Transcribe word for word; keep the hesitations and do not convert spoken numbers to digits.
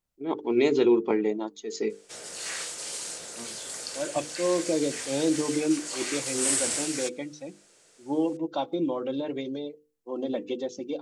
ना उन्हें जरूर पढ़ लेना अच्छे से। हाँ। और अब तो क्या कहते हैं, जो भी हम एपीआई हैंडलिंग करते हैं बैकएंड से, वो वो काफी मॉड्यूलर वे में होने लग गए, जैसे कि